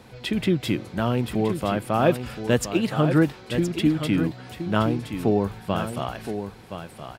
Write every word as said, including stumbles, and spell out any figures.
two two two, nine four five five. That's eight hundred, two two two, nine four five five.